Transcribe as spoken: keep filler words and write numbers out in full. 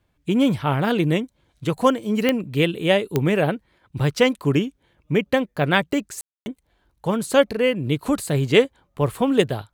ᱤᱧᱤᱧ ᱦᱟᱦᱟᱲᱟ ᱞᱤᱱᱟᱹᱧ ᱡᱚᱠᱷᱚᱱ ᱤᱧᱨᱮᱱ ᱜᱮᱞ ᱮᱭᱟᱭ ᱩᱢᱮᱨᱟᱱ ᱵᱷᱟᱹᱪᱟᱹᱧ ᱠᱩᱲᱤ ᱢᱤᱫᱴᱟᱝ ᱠᱚᱨᱱᱟᱴᱤᱠ ᱥᱮᱹᱨᱮᱹᱧ ᱠᱚᱱᱥᱟᱨᱴ ᱨᱮ ᱱᱤᱠᱷᱩᱴ ᱥᱟᱹᱦᱤᱡᱮ ᱯᱟᱨᱯᱷᱚᱨᱢ ᱞᱮᱫᱟ ᱾